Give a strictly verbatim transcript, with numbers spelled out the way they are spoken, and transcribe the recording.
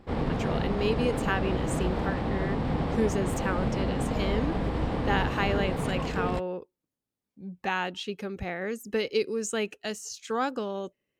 natural. And maybe it's having a scene partner who's as talented as him that highlights like how bad she compares. But it was like a struggle